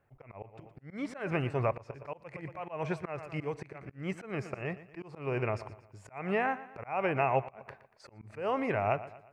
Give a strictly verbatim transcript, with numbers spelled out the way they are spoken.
kúkam na loptu, nič sa nezmení v tom zápase. Tá lopta keby padla do šestnástky, hocikam, nič sa nestane, idú som do jedenásku. Za mňa práve naopak som veľmi rád,